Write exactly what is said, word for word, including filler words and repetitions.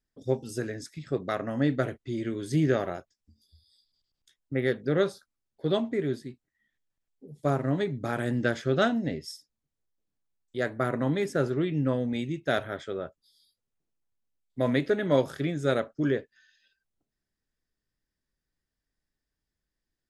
خب زلنسکی خب برنامه برای پیروزی دارد. میگه درست، کدام پیروزی؟ برنامه برنده شدن نیست، یک برنامه است از روی ناامیدی طرح شده. ما میتونیم آخرین ذره پول